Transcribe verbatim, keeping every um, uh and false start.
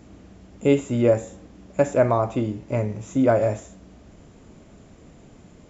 A C S S M R T and C I S